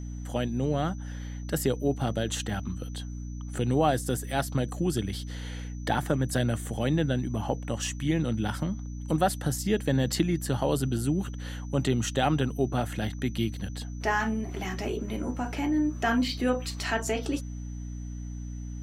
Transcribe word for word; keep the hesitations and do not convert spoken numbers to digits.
Freund Noah, dass ihr Opa bald sterben wird. Für Noah ist das erstmal gruselig. Darf er mit seiner Freundin dann überhaupt noch spielen und lachen? Und was passiert, wenn er Tilly zu Hause besucht und dem sterbenden Opa vielleicht begegnet? Dann lernt er eben den Opa kennen, dann stirbt tatsächlich